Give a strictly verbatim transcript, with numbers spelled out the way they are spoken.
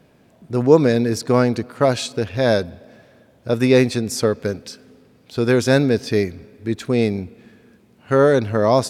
The woman is going to crush the head of the ancient serpent. So there's enmity between her and her offspring.